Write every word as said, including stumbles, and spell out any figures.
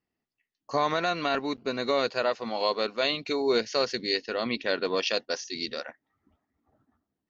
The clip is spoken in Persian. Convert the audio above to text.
کاملا مربوط به نگاه طرف مقابل و اینکه او احساس بی احترامی کرده باشد بستگی دارد.